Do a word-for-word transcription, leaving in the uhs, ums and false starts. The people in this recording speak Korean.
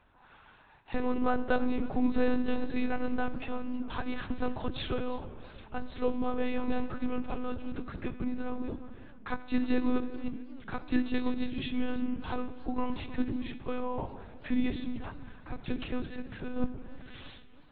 행운만땅님 공사현장에서 일하는 남편 발이 항상 거칠어요. 안쓰러운 마음에 영양 크림을 발라주도 그때뿐이더라고요. 각질 제거, 각질 제거해 주시면 발 보강 시켜주고 싶어요. 드리겠습니다. 각질 케어 세트.